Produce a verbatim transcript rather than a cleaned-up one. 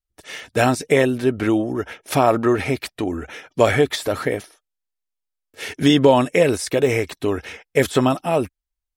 där hans äldre bror, farbror Hector, var högsta chef. Vi barn älskade Hector eftersom han alltid